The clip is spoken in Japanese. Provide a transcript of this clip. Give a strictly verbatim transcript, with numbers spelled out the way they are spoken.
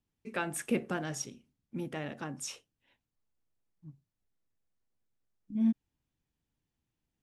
時間つけっぱなしみたいな感じ。うん